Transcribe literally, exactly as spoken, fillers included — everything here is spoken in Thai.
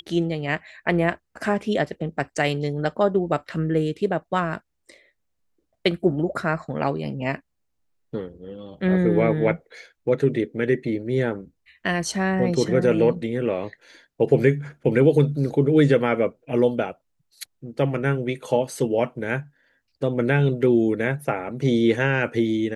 กินอย่างเงี้ยอันเนี้ยค่าที่อาจจะเป็นปัจจัยหนึ่งแล้วก็ดูแบบทำเลที่แบบว่าเป็นกลุ่มลูกค้าของเราอย่างเงี้ยอ๋ออืก็คือว่าวัตมวัตถุดิบไม่ได้พรีเมียมอ่าใช่ต้นทุนใช่ก็จะลดนี้เหรอผมผมนึกผมนึกว่าคุณคุณอุ้ยจะมาแบบอารมณ์แบบต้องมานั่งวิเคราะห์สวอตนะต้องมานั่งดูนะสามพีห้าพี